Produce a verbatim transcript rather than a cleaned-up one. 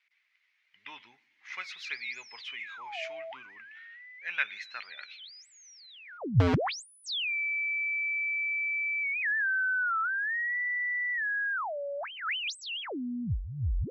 Dudu fue sucedido por su hijo Shul-Durul en la lista real.